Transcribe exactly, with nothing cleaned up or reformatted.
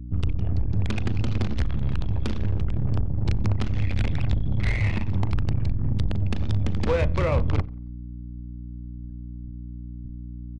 Boy, put out good.